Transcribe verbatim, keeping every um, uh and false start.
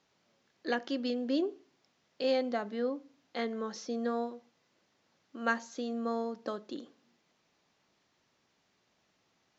Lucky Bin Bin A and W and Massimo Dutti